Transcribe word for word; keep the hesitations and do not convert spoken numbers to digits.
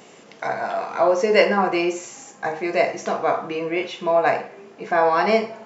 uh I would say that nowadays I feel that it's not about being rich more like if I want it